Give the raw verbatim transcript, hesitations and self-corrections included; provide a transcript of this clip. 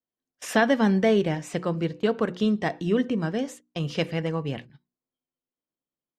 Sá de Bandeira se convirtió por quinta y última vez en jefe de gobierno.